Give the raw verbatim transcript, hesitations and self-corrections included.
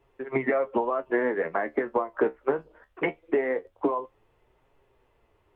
milyar dolar nerede? Merkez Bankası'nın tek de kural